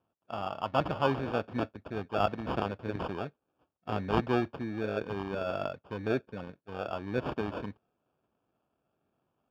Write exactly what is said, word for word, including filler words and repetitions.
uh, a bunch of houses are connected to a gravity sanitary sewer, and they go to uh, a, uh, to a lake, uh, a lift station.